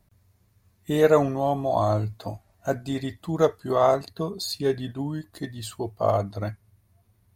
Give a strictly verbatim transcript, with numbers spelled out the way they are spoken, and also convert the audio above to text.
Era un uomo alto, addirittura più alto sia di lui che di suo padre.